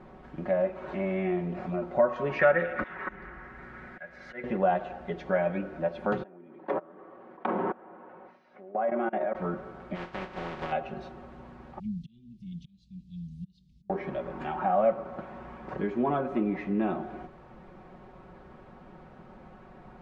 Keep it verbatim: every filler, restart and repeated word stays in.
Okay, and I'm going to partially shut it. That's the safety latch. It's grabbing. That's the first thing we need to cover. Slight amount of effort and it latches. I'm done with the adjustment of this portion of it. Now, however, there's one other thing you should know.